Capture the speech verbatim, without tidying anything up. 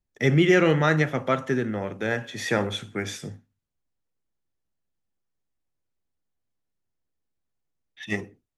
Emilia-Romagna fa parte del nord, eh? Ci siamo su questo. Sì.